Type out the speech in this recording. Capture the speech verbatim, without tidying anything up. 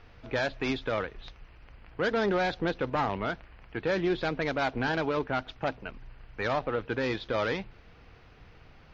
guessed these stories. We're going to ask Mister Balmer to tell you something about Nina Wilcox Putnam, the author of today's story,